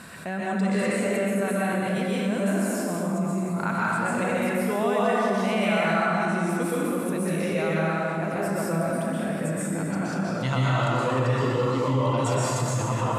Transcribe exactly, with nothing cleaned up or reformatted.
Ähm, und das ist jetzt sozusagen ein Ergebnis von diesem acht deutlich näher, diese fünf Zentimeter, also sozusagen unterschiedlich. Ja,